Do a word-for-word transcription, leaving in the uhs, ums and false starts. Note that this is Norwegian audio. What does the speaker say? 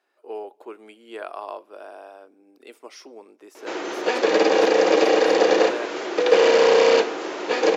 og hvor mye av eh, informasjonen disse